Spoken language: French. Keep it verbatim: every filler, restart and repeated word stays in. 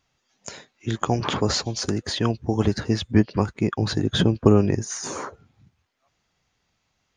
Il compte soixante sélections pour les treize buts marqués en sélection polonaise.